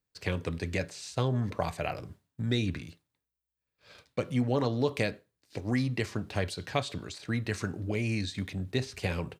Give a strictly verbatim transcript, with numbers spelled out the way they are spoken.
discount them to get some profit out of them, maybe. But you want to look at three different types of customers, three different ways you can discount